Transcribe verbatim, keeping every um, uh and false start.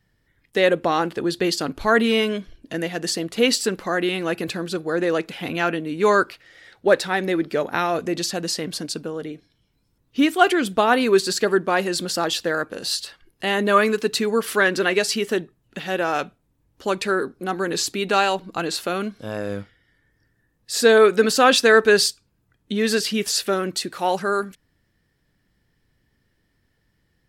They had a bond that was based on partying, and they had the same tastes in partying, like in terms of where they liked to hang out in New York, what time they would go out. They just had the same sensibility. Heath Ledger's body was discovered by his massage therapist, and knowing that the two were friends, and I guess Heath had, had uh, plugged her number in his speed dial on his phone. Oh. So the massage therapist uses Heath's phone to call her.